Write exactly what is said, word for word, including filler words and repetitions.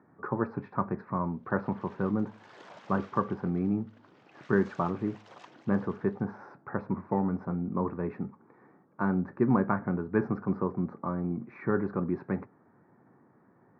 covers such topics from personal fulfillment, life purpose and meaning, spirituality, mental fitness, personal performance and motivation. And given my background as a business consultant, I'm sure there's going to be a sprinkle.